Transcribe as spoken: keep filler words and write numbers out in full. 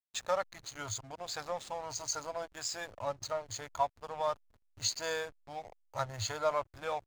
çıkarak geçiriyorsun. Bunun sezon sonrası, sezon öncesi antrenman şey kampları var. İşte bu hani şeyler var, playoff